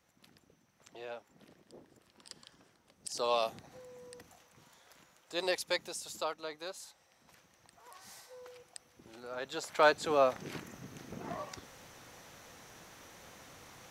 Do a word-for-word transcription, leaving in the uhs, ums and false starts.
Yeah. So, uh, didn't expect this to start like this. I just tried to uh,